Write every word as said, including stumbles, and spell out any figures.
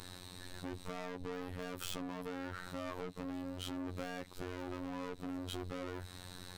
We probably have some other uh, openings in the back there. The more openings, the better.